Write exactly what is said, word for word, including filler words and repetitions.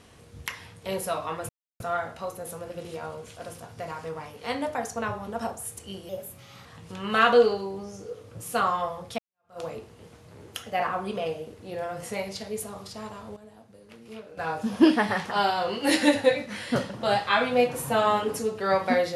And so I'm gonna start posting some of the videos of the stuff that I've been writing. And the first one I want to post is my boo's song Can't But Wait that I remade. You know what I'm saying? Trey song, shout out, what up, boo? No, um, but I remade the song to a girl version.